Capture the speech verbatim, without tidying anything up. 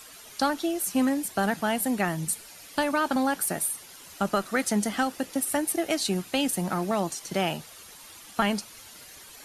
Donkeys, Humans, Butterflies, and Guns by Robin Alexis, a book written to help with the sensitive issue facing our world today. Find